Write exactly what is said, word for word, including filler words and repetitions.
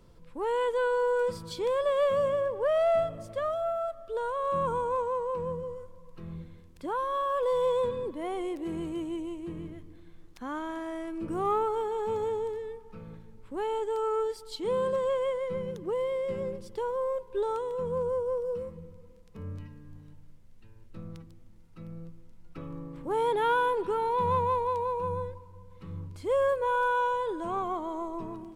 Where those chilly winds don't blow, darling baby, I'm going where those chilly winds don't blow. When I'm gone to my long